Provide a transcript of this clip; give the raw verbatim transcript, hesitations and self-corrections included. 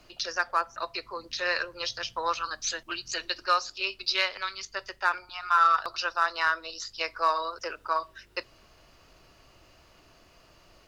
czy zakład opiekuńczy, również też położony przy ulicy Bydgoskiej, gdzie no niestety tam nie ma ogrzewania miejskiego, tylko